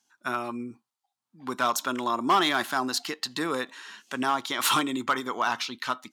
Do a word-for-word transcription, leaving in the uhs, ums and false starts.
um, without spending a lot of money. I found this kit to do it, but now I can't find anybody that will actually cut the